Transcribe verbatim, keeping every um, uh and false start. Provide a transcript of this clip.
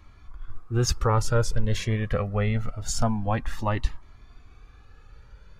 This process initiated a wave of some white flight.